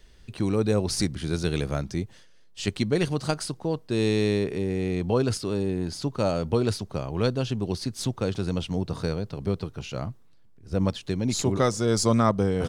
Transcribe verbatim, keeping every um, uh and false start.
כי הוא לא יודע רוסית, בשביל זה זה רלוונטי, שקיבל לכבוד חג סוכות בוי לסוכה, בוי לסוכה. הוא לא ידע שברוסית סוכה יש לזה משמעות אחרת, הרבה יותר קשה. זה אמרתי שתימני. סוכה זה זונה